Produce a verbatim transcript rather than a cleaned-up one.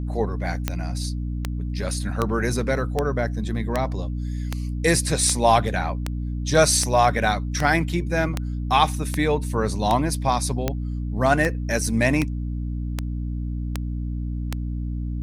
quarterback than us, with Justin Herbert is a better quarterback than Jimmy Garoppolo, is to slog it out. Just slog it out. Try and keep them off the field for as long as possible. Run it as many